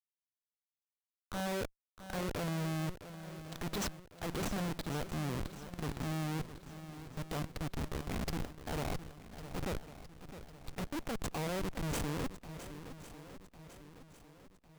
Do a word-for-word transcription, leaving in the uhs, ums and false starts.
I, I, um, I just, I just wanted to let you know that you don't take it for granted at all. Okay, I think that's all I can say.